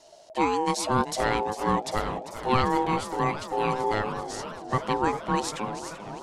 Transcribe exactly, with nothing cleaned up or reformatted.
During the short time of our time, the islanders learned near the barrels that they were boisterous,